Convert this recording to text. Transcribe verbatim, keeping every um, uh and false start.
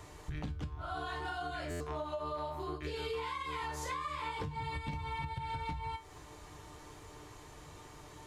Boa noite, povo, que eu cheguei.